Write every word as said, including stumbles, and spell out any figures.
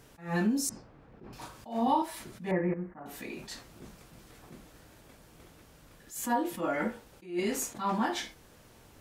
grams of barium sulfate. Sulfur is how much?